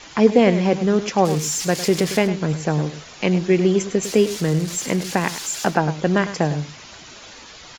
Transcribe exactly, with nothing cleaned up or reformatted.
I then had no choice but to defend myself and release the statements and facts about the matter.